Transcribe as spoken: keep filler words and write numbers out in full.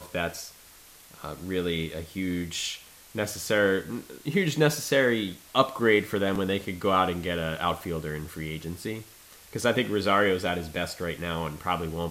that's uh, really a huge necessary, huge necessary upgrade for them when they could go out and get an outfielder in free agency. Because I think Rosario's at his best right now and probably won't